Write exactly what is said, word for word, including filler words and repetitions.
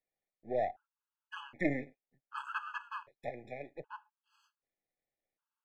What? Dun, dun.